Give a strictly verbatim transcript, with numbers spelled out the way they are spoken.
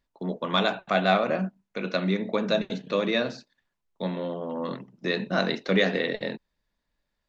como con malas palabras, pero también cuentan historias como de, nada, de historias de,